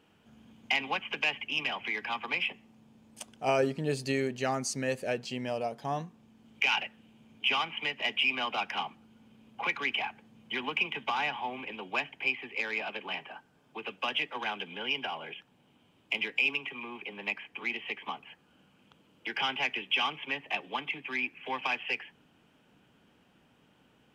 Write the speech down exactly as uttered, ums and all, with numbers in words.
And what's the best email for your confirmation? Uh, you can just do johnsmith at gmail dot com. Got it. johnsmith at gmail dot com. Quick recap. You're looking to buy a home in the West Paces area of Atlanta with a budget around a million dollars, and you're aiming to move in the next three to six months. Your contact is John Smith at one two three, four five six